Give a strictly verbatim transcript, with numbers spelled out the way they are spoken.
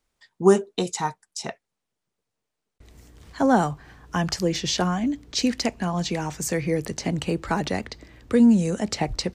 with a tech tip. Hello, I'm Talisha Shine, Chief Technology Officer here at the ten K Project, bringing you a tech tip